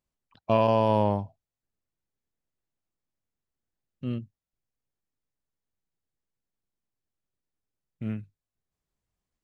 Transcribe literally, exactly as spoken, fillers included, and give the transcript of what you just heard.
اه. امم. امم.